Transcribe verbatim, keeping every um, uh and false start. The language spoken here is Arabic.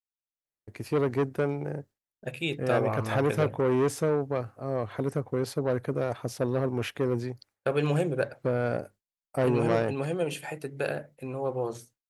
كتيرة جدًا أكيد يعني كانت طبعًا حالتها وكده. كويسة وب آه، حالتها كويسة وبعد كده حصل لها المشكلة دي. طَب المهم بقى ف أيوه المهم معاك. المهم مش في حتّة بقى إن هو باظ.